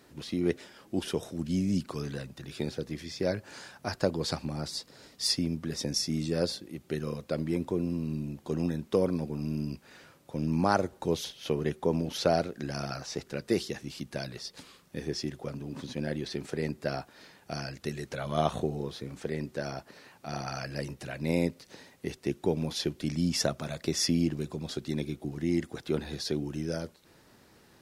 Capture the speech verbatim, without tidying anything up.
inclusive uso jurídico de la inteligencia artificial, hasta cosas más simples, sencillas, pero también con, con un entorno, con, un, con marcos sobre cómo usar las estrategias digitales. Es decir, cuando un funcionario se enfrenta al teletrabajo, se enfrenta a la intranet, este, cómo se utiliza, para qué sirve, cómo se tiene que cubrir, cuestiones de seguridad.